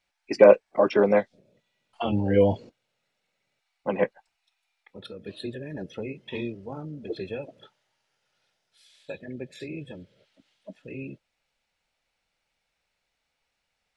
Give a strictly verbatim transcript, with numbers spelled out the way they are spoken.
He's got Archer in there. Unreal. On here. Let's go Big Siege again in three, two, one. Big Siege up. Second Big Siege and three,